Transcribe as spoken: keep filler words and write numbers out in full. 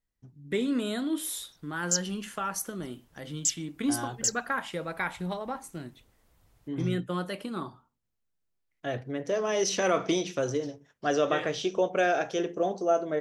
Bem menos, mas a gente faz também. A gente, Ah, principalmente tá. abacaxi, abacaxi rola bastante. Uhum. Pimentão até que não. É, pimentão é mais xaropinho de fazer, né? Mas o É. abacaxi compra aquele pronto lá do